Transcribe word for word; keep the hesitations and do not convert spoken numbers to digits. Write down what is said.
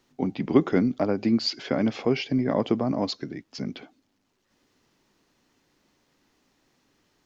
und die Brücken allerdings für eine vollständige Autobahn ausgelegt sind.